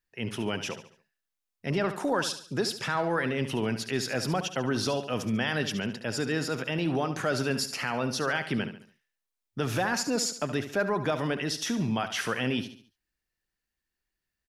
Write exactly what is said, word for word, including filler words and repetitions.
influential. And yet, of course, this power and influence is as much a result of management as it is of any one president's talents or acumen. The vastness of the federal government is too much for any